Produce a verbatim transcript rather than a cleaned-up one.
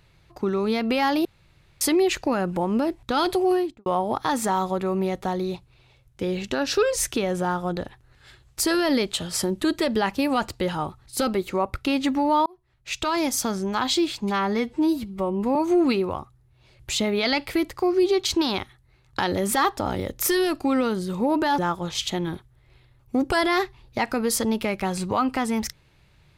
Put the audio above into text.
kuluje běli, cymieszkuje bomby do druhých dvorů a zárodów mietali, tež do šulskie zárody. Całe lečo som tute blaky odběhal, zo bych obkedžboval, što je so z našich náletných bombov uwiło. Przewiele kwitków widzieć nie, ale za to je całe kulo z huber zaroszczene. Upada, jakoby so niekajka zvonka zemska